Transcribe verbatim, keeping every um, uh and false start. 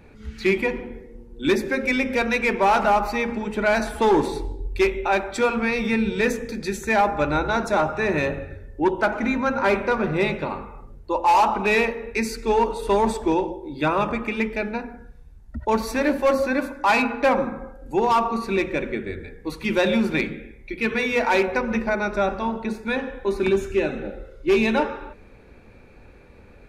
ठीक है, लिस्ट पे क्लिक करने के बाद आपसे पूछ रहा है सोर्स कि एक्चुअल में ये लिस्ट जिससे आप बनाना चाहते हैं वो तकरीबन आइटम है कहां। तो आपने इसको सोर्स को यहां पे क्लिक करना है और सिर्फ और सिर्फ आइटम वो आपको सिलेक्ट करके देने, उसकी वैल्यूज नहीं, क्योंकि मैं ये आइटम दिखाना चाहता हूं किसमें, उस लिस्ट के अंदर। यही है ना।